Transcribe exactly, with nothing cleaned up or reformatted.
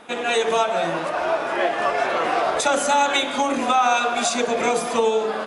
Najebane. Czasami kurwa mi się po prostu